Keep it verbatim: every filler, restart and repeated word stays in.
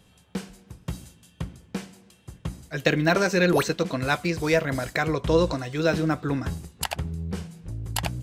Al terminar de hacer el boceto con lápiz voy a remarcarlo todo con ayuda de una pluma.